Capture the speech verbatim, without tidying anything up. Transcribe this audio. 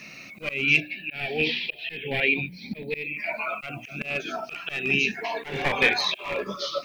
dweud nawl botell wain, Ywyn, Antunedd, Pwllheli, anghofus.